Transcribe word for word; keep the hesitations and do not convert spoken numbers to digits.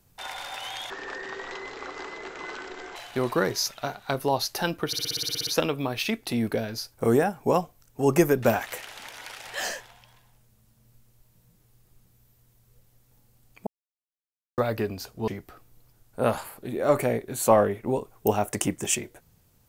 Your Grace, I I've lost ten percent of my sheep to you guys. Oh yeah? Well, we'll give it back. Dragons will sheep. Ugh, okay, sorry. We'll, we'll have to keep the sheep.